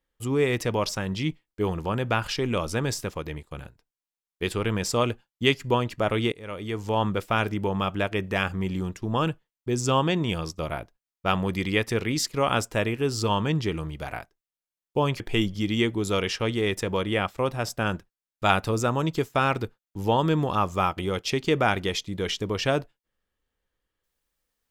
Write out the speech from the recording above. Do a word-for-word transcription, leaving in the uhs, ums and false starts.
موضوع اعتبارسنجی به عنوان بخش لازم استفاده می‌کنند. به طور مثال، یک بانک برای ارائه وام به فردی با مبلغ ده میلیون تومان به ضامن نیاز دارد و مدیریت ریسک را از طریق ضامن جلو می‌برد. بانک پیگیری گزارش‌های اعتباری افراد هستند و تا زمانی که فرد وام معوق یا چک برگشتی داشته باشد،